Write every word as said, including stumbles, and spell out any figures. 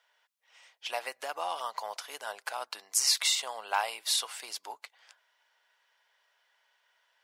Je l'avais d'abord rencontré dans le cadre d'une discussion live sur Facebook.